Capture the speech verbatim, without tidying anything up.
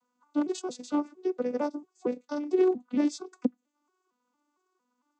El asesor de pregrado fue Andrew Gleason.